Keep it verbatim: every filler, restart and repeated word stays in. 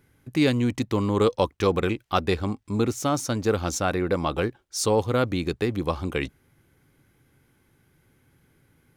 ആയിരത്തി അഞ്ഞൂറ്റി തൊണ്ണൂറ് ഒക്ടോബറിൽ അദ്ദേഹം മിർസ സഞ്ജർ ഹസാരയുടെ മകൾ സോഹ്റ ബീഗത്തെ വിവാഹം കഴിച്ചു.